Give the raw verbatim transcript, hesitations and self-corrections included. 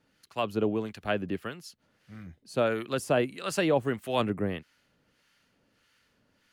clubs that are willing to pay the difference. Mm. So let's say let's say you offer him four hundred grand.